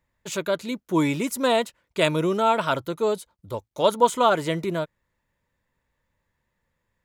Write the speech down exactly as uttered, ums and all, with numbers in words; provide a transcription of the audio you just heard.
दशकांतली पयलीच मॅच कॅमेरूना आड हारतकच धक्कोच बसलो अर्जेंटिनाक.